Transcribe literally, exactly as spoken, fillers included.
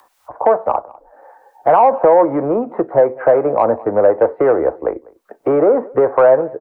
Of course not. And also, you need to take trading on a simulator seriously. It is different